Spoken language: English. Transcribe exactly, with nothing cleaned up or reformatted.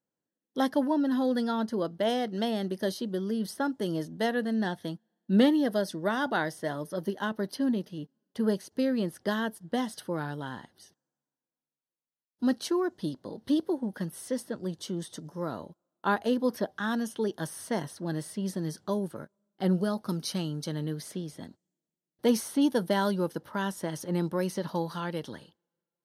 Like a woman holding on to a bad man because she believes something is better than nothing, many of us rob ourselves of the opportunity to experience God's best for our lives. Mature people, people who consistently choose to grow, are able to honestly assess when a season is over and welcome change in a new season. They see the value of the process and embrace it wholeheartedly.